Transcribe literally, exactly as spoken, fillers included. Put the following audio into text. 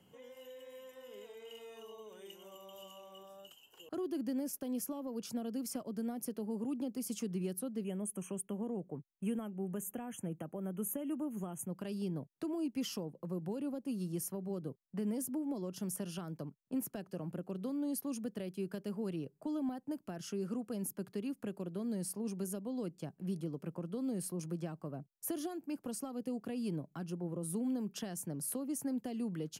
Рудик Денис Станіславович народився одинадцятого грудня тисяча дев'ятсот дев'яносто шостого року. Юнак був безстрашний та понад усе любив власну країну. Тому і пішов виборювати її свободу. Денис був молодшим сержантом, інспектором прикордонної служби третьої категорії, кулеметник першої групи інспекторів прикордонної служби Заболоття, відділу прикордонної служби Дякове. Сержант міг прославити Україну, адже був розумним, чесним, совісним та люблячим.